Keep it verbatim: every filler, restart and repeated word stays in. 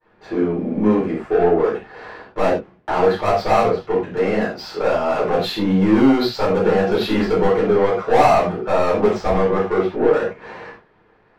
to move you forward. But Alex Potsadas booked bands, uh, but she used some of the bands that she used to book into a club uh, with some of her first work.